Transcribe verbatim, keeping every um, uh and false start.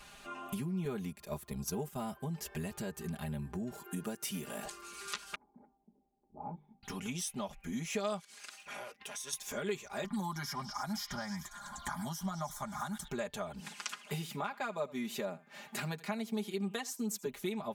Junior liegt auf dem Sofa und blättert in einem Buch über Tiere. Was? Du liest noch Bücher? Das ist völlig altmodisch und anstrengend. Da muss man noch von Hand blättern. Ich mag aber Bücher. Damit kann ich mich eben bestens bequem auf